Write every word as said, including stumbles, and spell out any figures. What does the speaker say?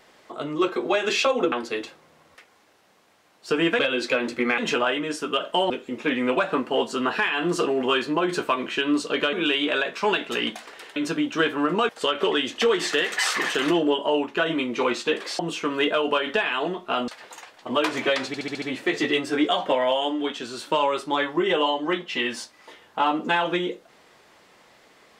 and look at where the shoulder mounted. So the event is going to be mounted. Aim is that the arm, including the weapon pods and the hands and all of those motor functions, are going to be electronically to be driven remote. So I've got these joysticks, which are normal old gaming joysticks, arms from the elbow down, and, and those are going to be, be fitted into the upper arm, which is as far as my real arm reaches. Um, now the